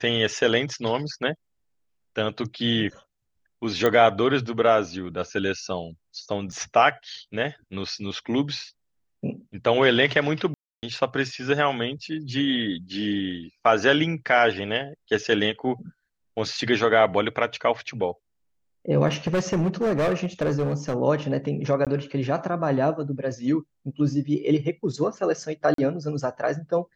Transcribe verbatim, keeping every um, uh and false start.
tem excelentes nomes, né? Tanto que os jogadores do Brasil da seleção são destaque, né? Nos, nos clubes. Então o elenco é muito bom. A gente só precisa realmente de, de fazer a linkagem, né? Que esse elenco consiga jogar a bola e praticar o futebol. Eu acho que vai ser muito legal a gente trazer o Ancelotti, né? Tem jogadores que ele já trabalhava do Brasil, inclusive ele recusou a seleção italiana uns anos atrás, então